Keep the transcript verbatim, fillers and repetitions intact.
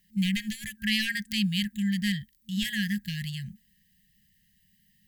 நெடுந்தூர பிரயாணத்தை மேற்கொள்ளுதல் இயலாத காரியம்.